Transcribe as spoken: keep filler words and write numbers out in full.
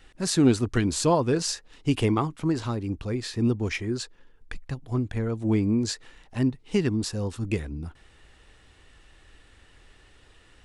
As soon as the prince saw this, he came out from his hiding place in the bushes, picked up one pair of wings, and hid himself again.